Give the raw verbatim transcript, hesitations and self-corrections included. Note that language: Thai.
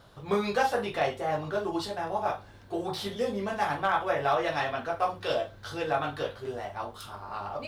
มึงก็สนิทไก่แจมึงก็รู้ใช่ไหมว่าแบบกูคิดเรื่องนี้มานานมากเว้ยแล้วยังไงมันก็ต้องเกิดขึ้นแล้วมันเกิดขึ้นแล้วครับ